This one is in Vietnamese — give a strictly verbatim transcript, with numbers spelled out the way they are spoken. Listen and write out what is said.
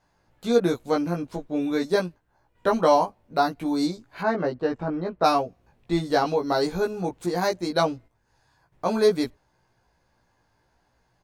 chưa được vận hành phục vụ người dân. Trong đó, đáng chú ý, hai máy chạy thận nhân tạo, trị giá mỗi máy hơn một phẩy hai tỷ đồng. Ông Lê Việt